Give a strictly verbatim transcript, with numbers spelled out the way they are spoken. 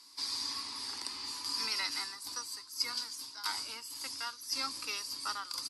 Miren, en esta sección está este calcio que es para los